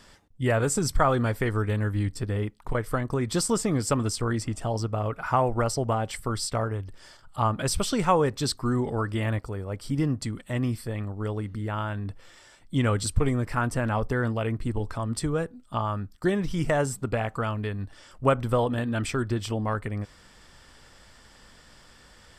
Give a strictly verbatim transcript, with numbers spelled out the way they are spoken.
Yeah, this is probably my favorite interview to date, quite frankly. Just listening to some of the stories he tells about how WrestleBotch first started, um, especially how it just grew organically. Like, he didn't do anything really beyond, you know, just putting the content out there and letting people come to it. Um, granted, he has the background in web development and I'm sure digital marketing.